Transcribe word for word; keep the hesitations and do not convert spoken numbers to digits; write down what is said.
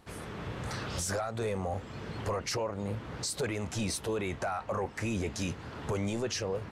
Згадуємо про чорні сторінки історії та роки, які понівечили